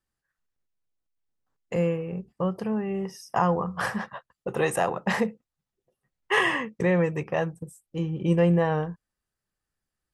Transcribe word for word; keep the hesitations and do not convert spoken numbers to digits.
Eh, otro es agua. Otro es agua. Créeme, te cansas y, y no hay nada.